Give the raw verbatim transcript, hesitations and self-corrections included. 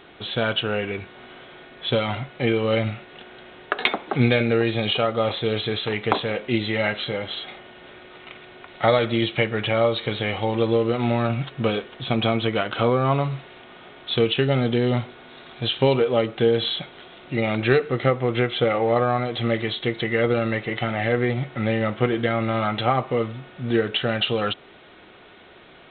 saturated. So either way. And then the reason it's shot glass is just so you can set easy access. I like to use paper towels because they hold a little bit more, but sometimes they got color on them. So what you're going to do is fold it like this. You're going to drip a couple of drips of that water on it to make it stick together and make it kind of heavy. And then you're going to put it down on top of your tarantula.